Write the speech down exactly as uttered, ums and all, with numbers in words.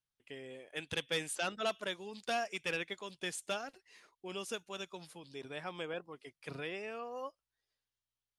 Que entre pensando la pregunta y tener que contestar, uno se puede confundir. Déjame ver porque creo